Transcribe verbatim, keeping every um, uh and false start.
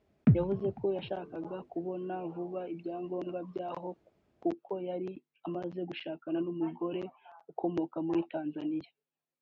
yavuze ko yashakaga kubona vuba ibyangombwa by'aho kuko yari amaze gushakana n'umugore ukomoka muri Tanzania